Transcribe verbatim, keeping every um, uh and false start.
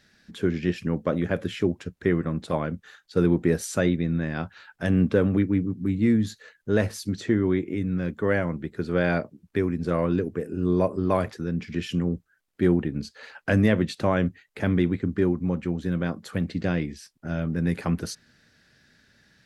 to a traditional, but you have the shorter period on time, so there would be a saving there. And um, we we we use less material in the ground because of our buildings are a little bit lighter than traditional buildings, and the average time can be we can build modules in about twenty days. Um, then they come to